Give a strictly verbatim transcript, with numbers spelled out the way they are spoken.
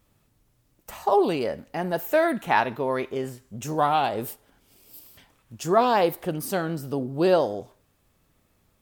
Totally in. And the third category is drive. Drive concerns the will